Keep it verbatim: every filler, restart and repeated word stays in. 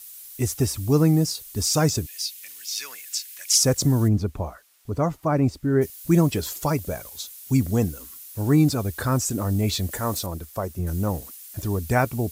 It's this willingness, decisiveness, and resilience that sets Marines apart. With our fighting spirit, we don't just fight battles, we win them. Marines are the constant our nation counts on to fight the unknown. And through adaptable